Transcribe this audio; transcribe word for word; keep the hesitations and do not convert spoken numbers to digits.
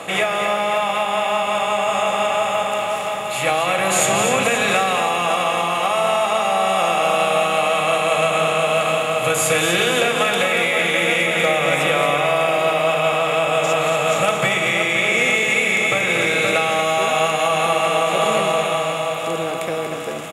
या या रसूल अल्लाह वसल्लम अलैका या हबीब अल्लाह।